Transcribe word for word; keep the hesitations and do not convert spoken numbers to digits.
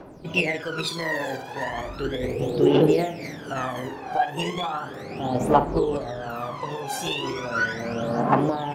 The Air Commissioner uh, to, the, to India, uh, Juan Hilda, uh, selaku uh, pengurusi uh, A M A